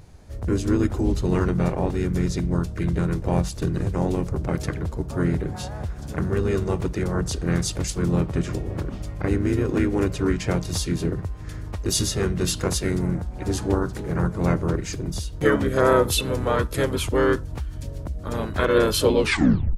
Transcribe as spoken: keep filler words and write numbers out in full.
It was really cool to learn about all the amazing work being done in Boston and all over by technical creatives. I'm really in love with the arts, and I especially love digital art. I immediately wanted to reach out to Caesar. This is him discussing his work and our collaborations. Here we have some of my canvas work um, at a solo shoot.